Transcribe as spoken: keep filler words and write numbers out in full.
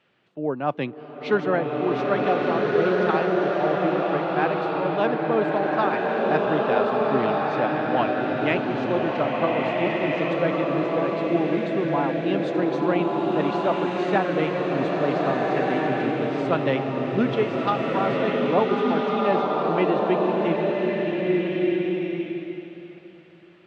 four nothing. Scherzer had four strikeouts on the day, tied with Hall of Famer Greg Maddux for eleventh most all time at three thousand three hundred seventy-one. Yankee slugger Giancarlo Stanton is expected to miss the next four weeks with a mild hamstring strain that he suffered Saturday and was placed on the ten-day injury list Sunday. Blue Jays top prospect Elvis Martinez, who made his big league debut